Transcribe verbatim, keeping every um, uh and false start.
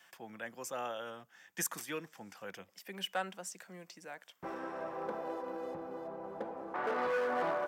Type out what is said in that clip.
Punkt, ein großer äh, Diskussionspunkt heute. Ich bin gespannt, was die Community sagt.